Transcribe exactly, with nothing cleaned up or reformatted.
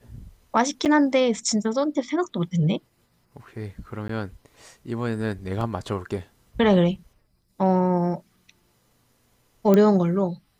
맛있긴 한데 진짜 썬탭 생각도 못했네. 오케이. 그러면 이번에는 내가 한번 맞춰볼게. 그래, 그래. 어, 어려운 걸로.